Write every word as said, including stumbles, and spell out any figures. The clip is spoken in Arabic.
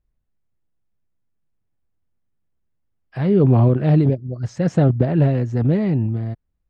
ايوه، ما هو الاهلي بقى مؤسسه بقالها زمان.